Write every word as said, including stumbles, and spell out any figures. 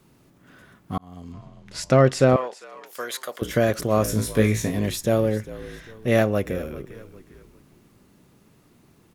Um, starts out first couple tracks, Lost in Space and Interstellar. They have like a